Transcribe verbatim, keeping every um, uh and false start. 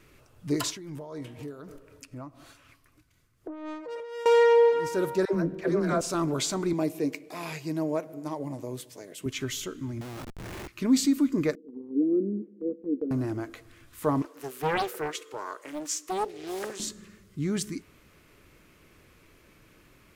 the extreme volume here, you know. Instead of getting, getting that sound where somebody might think, ah, you know what, not one of those players, which you're certainly not. Can we see if we can get one dynamic from the very first bar and instead use, use the